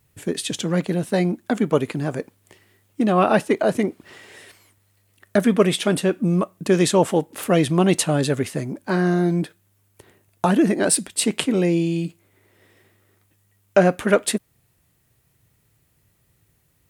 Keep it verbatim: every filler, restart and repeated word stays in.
If it's just a regular thing, everybody can have it. You know, I think I think everybody's trying to m- do this awful phrase, monetize everything, and I don't think that's a particularly uh, productive.